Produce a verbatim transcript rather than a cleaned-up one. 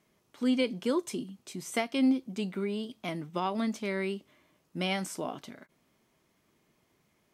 pleaded guilty to second-degree and voluntary manslaughter.